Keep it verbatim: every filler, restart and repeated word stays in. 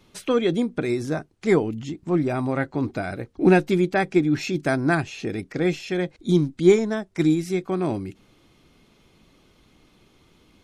Storia d'impresa che oggi vogliamo raccontare. Un'attività che è riuscita a nascere e crescere in piena crisi economica.